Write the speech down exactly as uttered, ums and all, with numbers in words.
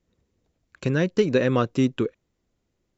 can I take the M R T to